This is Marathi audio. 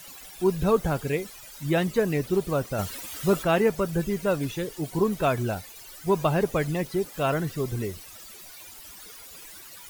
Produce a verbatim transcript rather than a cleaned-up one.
उद्धव ठाकरे यांच्या नेतृत्वाचा व कार्यपद्धतीचा विषय उकरून काढला व बाहेर पडण्याचे कारण शोधले.